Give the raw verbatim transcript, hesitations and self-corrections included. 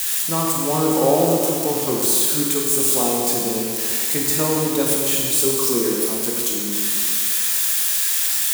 Not one of all the purple hosts who took the flag today can tell the definition so clear of victory.